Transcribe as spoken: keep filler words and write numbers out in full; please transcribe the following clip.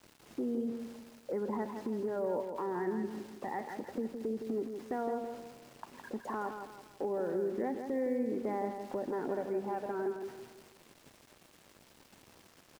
C, it would have to go on the actual PlayStation itself, the top, or your dresser, your desk, whatnot, whatever you have it on.